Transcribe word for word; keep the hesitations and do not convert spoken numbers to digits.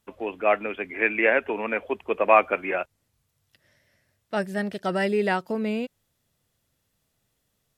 Coast guard ने उसे घेर लिया है तो उन्होंने खुद को तबाह कर दिया। पाकिस्तान के कबायली इलाकों में